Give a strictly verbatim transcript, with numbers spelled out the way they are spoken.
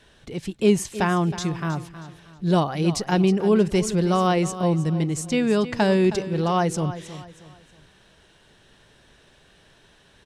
If he is found to have lied, I mean, all of this relies on the ministerial code, it relies on